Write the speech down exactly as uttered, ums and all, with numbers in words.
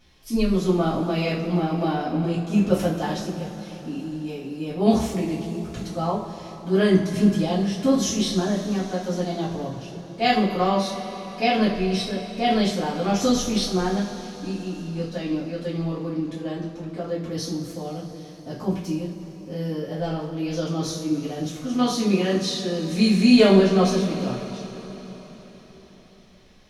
Tínhamos uma, uma, uma, uma, uma equipa fantástica, e, e é bom referir aqui que Portugal, durante vinte anos, todos os fins de semana tinha atletas a ganhar provas, quer no cross, quer na pista, quer na estrada. Nós todos os fins de semana, e, e, e eu, tenho, eu tenho um orgulho muito grande, porque andei por esse mundo fora, a competir, a dar alegrias aos nossos imigrantes, porque os nossos imigrantes viviam as nossas vitórias.